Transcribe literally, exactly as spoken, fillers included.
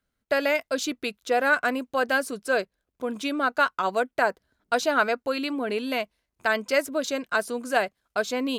टले अशीं पिक्चरां आनी पदां सुचय पूण जीं म्हाका आवडटात अशें हांवें पयलीं म्हणिल्लें तांचेच भशेन आसूंक जाय अशें न्ही